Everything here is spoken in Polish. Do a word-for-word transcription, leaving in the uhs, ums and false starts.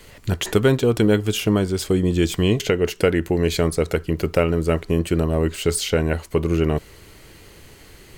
Znaczy to będzie o tym, jak wytrzymać ze swoimi dziećmi, z czego cztery i pół miesiąca w takim totalnym zamknięciu na małych przestrzeniach w podróży. No.